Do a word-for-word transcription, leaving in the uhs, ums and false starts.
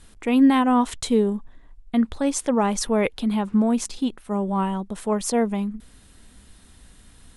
Drain that off too, and place the rice where it can have moist heat for a while before serving.